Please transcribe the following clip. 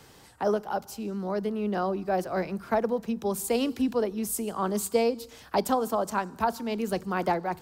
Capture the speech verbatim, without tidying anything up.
I look up to you more than you know. You guys are incredible people, same people that you see on a stage. I tell this all the time. Pastor Mandy is like my direct